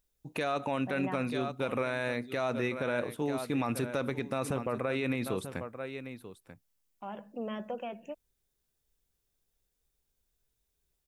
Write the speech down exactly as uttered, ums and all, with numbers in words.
क्या सही कंटेंट है। कंज्यूम कर रहा है, क्या देख रहा है, उसको उसकी मानसिकता पे कितना असर पड़ रहा है ये नहीं सोचते। और मैं तो कहती हूँ